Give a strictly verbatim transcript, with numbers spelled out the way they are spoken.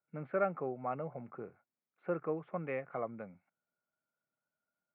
नोंसोर आंखौ मानो हमखो? सोरखौ सन्देह खालामदों?